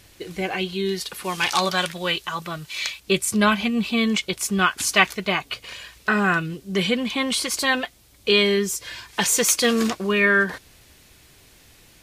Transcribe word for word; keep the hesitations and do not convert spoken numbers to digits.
that I used for my All About a Boy album. It's not Hidden Hinge, it's not Stack the Deck. Um, the Hidden Hinge system is a system where